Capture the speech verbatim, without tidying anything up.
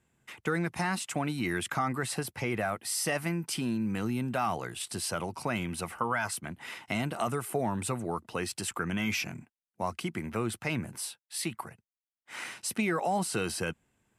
During the past twenty years, Congress has paid out seventeen million dollars to settle claims of harassment and other forms of workplace discrimination, while keeping those payments secret. Speer also said